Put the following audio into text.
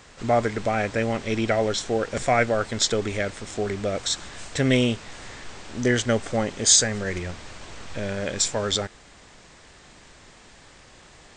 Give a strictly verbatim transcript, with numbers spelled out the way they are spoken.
bothered to buy it. They want eighty dollars for it. A five R can still be had for forty bucks. To me, there's no point. It's the same radio, uh, as far as I